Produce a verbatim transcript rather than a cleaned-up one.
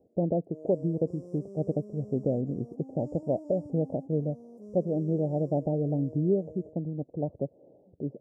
dan dat je kortdurend iets doet wat direct weer verdwenen is. Ik zou toch wel echt heel graag willen dat we een middel hadden waarbij je langdurig iets kan doen op klachten. Dus